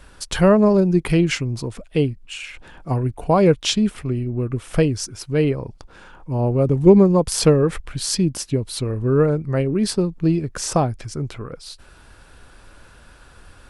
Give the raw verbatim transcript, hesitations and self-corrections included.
External indications of age are required chiefly where the face is veiled, or where the woman observed precedes the observer and may reasonably excite his interest.